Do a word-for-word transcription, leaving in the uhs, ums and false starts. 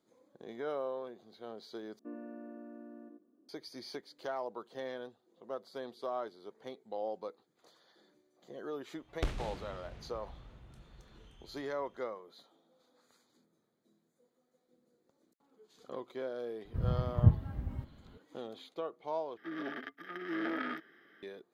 There you go. You can kind of see it's sixty-six caliber cannon. It's about the same size as a paintball, but can't really shoot paintballs out of that. So we'll see how it goes. Okay. Um, I'm gonna start polishing it.